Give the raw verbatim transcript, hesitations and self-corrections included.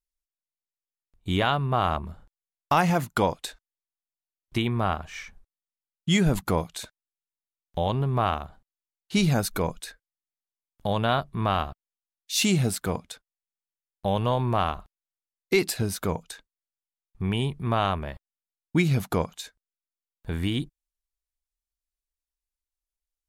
Ja mám. I have got. Ty máš. You have got. On má. He has got. Ona má. She has got. Ono má. It has got. My máme. We have got. Vy